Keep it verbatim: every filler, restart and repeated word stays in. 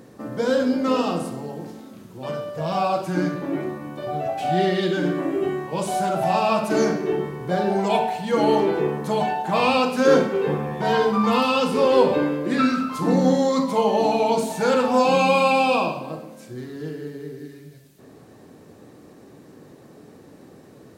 Ben naso, guardate, il piede, osservate, bell'occhio, toccate, bel naso, il tutto osservate.